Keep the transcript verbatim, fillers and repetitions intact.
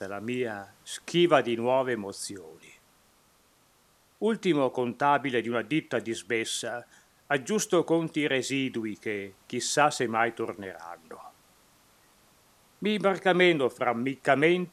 dalla mia schiva di nuove emozioni. Ultimo contabile di una ditta dismessa, aggiusto conti residui che chissà se mai torneranno. Mi barcameno fra ammiccamenti